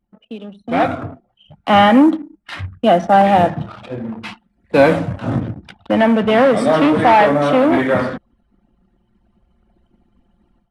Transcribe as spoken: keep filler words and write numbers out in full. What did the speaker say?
Peterson. Right. And, yes, I have. So, the number there is two five two.